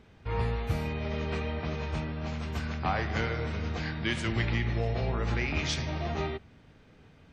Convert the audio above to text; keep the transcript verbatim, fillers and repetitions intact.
I heard there's a wicked war ablazing